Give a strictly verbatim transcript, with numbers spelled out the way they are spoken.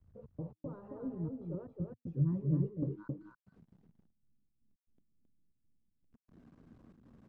哇，还有你们球球喜欢哪一种啊？